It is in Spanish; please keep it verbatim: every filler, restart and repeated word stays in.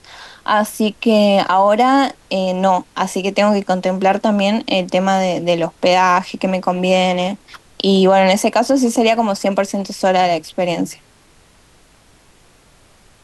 Así que ahora eh, no, así que tengo que contemplar también el tema de, del hospedaje que me conviene. Y bueno, en ese caso sí sería como cien por ciento sola la experiencia.